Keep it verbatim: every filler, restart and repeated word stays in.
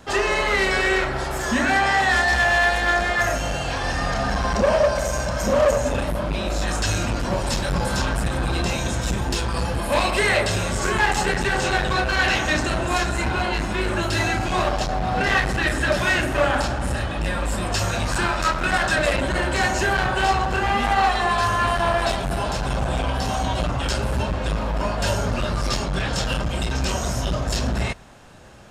Окей, прячься все же на фонарики, чтобы вас никто не спиздил далеко. Прячься все быстро. Все попрятали, Дергачев до утра.